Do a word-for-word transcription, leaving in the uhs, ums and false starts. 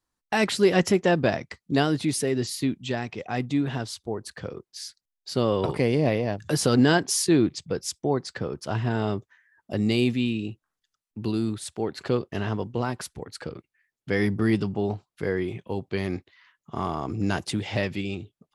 Actually, I take that back. Now that you say the suit jacket, I do have sports coats. So okay, yeah, yeah. So not suits, but sports coats. I have a navy blue sports coat and I have a black sports coat. Very breathable, very open, um, not too heavy.